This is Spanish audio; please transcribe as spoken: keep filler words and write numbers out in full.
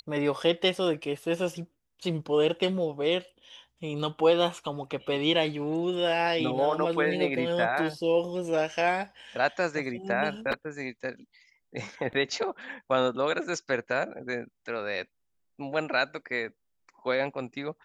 medio ojete eso de que estés así sin poderte mover y no puedas como que pedir ayuda y No, nada no más lo puedes ni único que ven gritar. tus ojos, ajá. Tratas de Así gritar, una- tratas de gritar. De hecho, cuando logras despertar dentro de un buen rato que juegan contigo,